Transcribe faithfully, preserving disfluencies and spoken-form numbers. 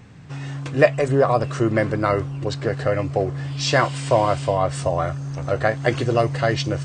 Let every other crew member know what's occurring on board. Shout fire, fire, fire. Okay, and give the location of